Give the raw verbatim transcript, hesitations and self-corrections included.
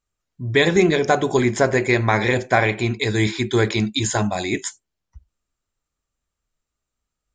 Berdin gertatuko litzateke magrebtarrekin edo ijitoekin izan balitz?